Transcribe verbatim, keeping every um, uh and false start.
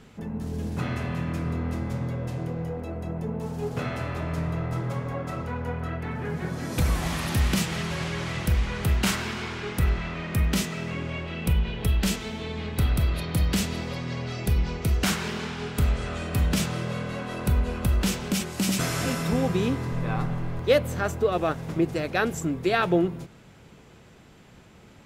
Tobi, ja? Jetzt hast du aber mit der ganzen Werbung